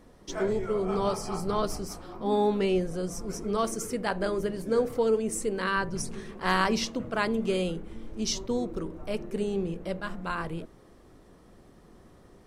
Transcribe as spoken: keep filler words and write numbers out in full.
Estupro, nossos, nossos homens, os, os nossos cidadãos, eles não foram ensinados a estuprar ninguém. Estupro é crime, é barbárie.